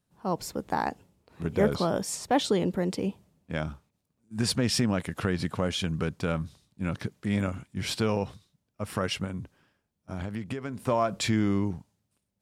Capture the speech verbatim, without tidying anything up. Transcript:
helps with that. It You're does. close, especially in Printy. Yeah. This may seem like a crazy question, but, um, you know, being a, you're still a freshman. Uh, have you given thought to